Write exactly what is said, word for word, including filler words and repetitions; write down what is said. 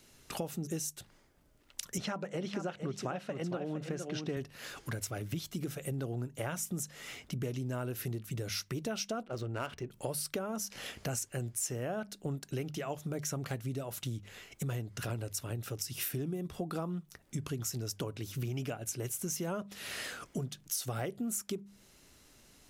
eingetroffen ist. Ich habe ehrlich ich gesagt habe ehrlich nur zwei gesagt, Veränderungen zwei festgestellt oder zwei wichtige Veränderungen. Erstens, die Berlinale findet wieder später statt, also nach den Oscars. Das entzerrt und lenkt die Aufmerksamkeit wieder auf die immerhin dreihundertzweiundvierzig Filme im Programm. Übrigens sind das deutlich weniger als letztes Jahr. Und zweitens gibt